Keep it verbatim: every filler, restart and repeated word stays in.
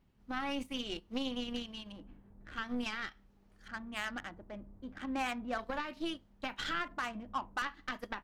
ไม่สินี่นี่นี่นี่นี่ครั้งเนี้ยครั้งเนี้ยมันอาจจะเป็นอีกคะแนนเดียวก็ได้ที่แกพลาดไปนึกออกปะอาจจะแบบ